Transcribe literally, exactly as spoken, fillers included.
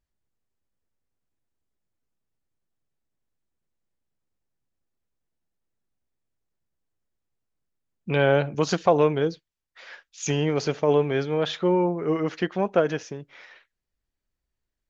É, você falou mesmo. Sim, você falou mesmo. Eu acho que eu, eu, eu fiquei com vontade, assim.